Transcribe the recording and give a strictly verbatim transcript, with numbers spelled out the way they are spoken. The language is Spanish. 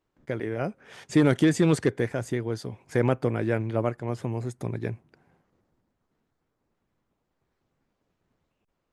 calidad. Sí, no, aquí decimos que te deja ciego eso. Se llama Tonayán, la marca más famosa es Tonayán.